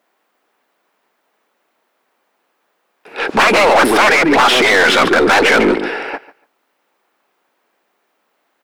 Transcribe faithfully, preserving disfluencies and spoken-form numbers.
Breaking with thirty plus years of convention,